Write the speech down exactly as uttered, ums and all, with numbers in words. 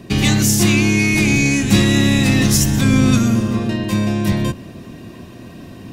can see